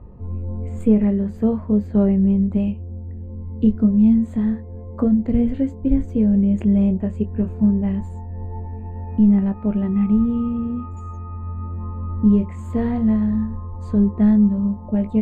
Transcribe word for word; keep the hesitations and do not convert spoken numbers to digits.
Cierra los ojos suavemente y comienza con tres respiraciones lentas y profundas. Inhala por la nariz y exhala soltando cualquier